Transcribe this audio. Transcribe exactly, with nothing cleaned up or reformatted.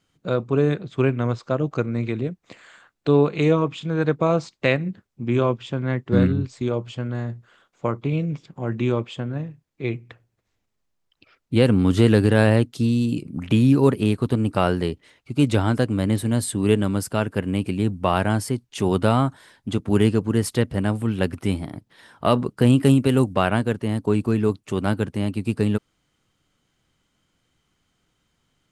अ, पूरे सूर्य नमस्कारों करने के लिए। तो ए ऑप्शन है तेरे पास टेन, बी ऑप्शन है ट्वेल्व, हम्म सी ऑप्शन है फोर्टीन और डी ऑप्शन है एट। यार मुझे लग रहा है कि डी और ए को तो निकाल दे, क्योंकि जहाँ तक मैंने सुना सूर्य नमस्कार करने के लिए बारह से चौदह जो पूरे के पूरे स्टेप है ना वो लगते हैं। अब कहीं कहीं पे लोग बारह करते हैं, कोई कोई लोग चौदह करते हैं, क्योंकि कई लोग